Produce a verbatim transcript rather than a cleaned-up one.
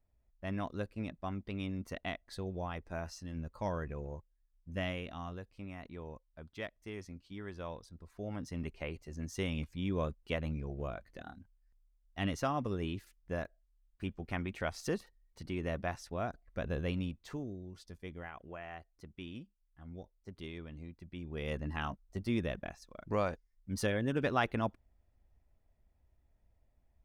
They're not looking at bumping into X or Y person in the corridor. They are looking at your objectives and key results and performance indicators and seeing if you are getting your work done. And it's our belief that people can be trusted to do their best work, but that they need tools to figure out where to be and what to do and who to be with and how to do their best work. Right. And so a little bit like an op-